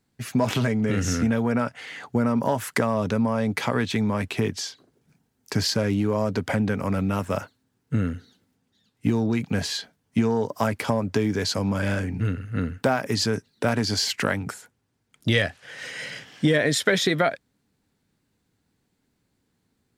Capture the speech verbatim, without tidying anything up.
modelling this. Mm-hmm. You know, when I when I'm off guard, am I encouraging my kids to say, you are dependent on another? Mm. Your weakness, your I can't do this on my own. Mm-hmm. That is a that is a strength. Yeah. Yeah, especially if I,